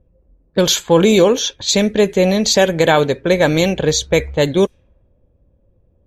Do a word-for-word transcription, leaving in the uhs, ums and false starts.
Els folíols sempre tenen cert grau de plegament respecte a llur origen.